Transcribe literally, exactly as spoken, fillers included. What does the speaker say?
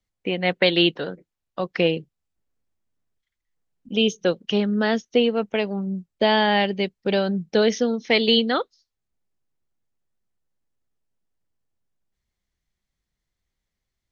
Tiene pelitos. Ok, listo. ¿Qué más te iba a preguntar? De pronto es un felino.